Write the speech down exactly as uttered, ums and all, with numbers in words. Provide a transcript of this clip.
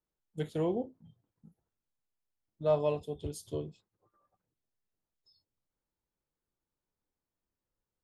فيكتور هوجو. لا غلط، هو تولستوي.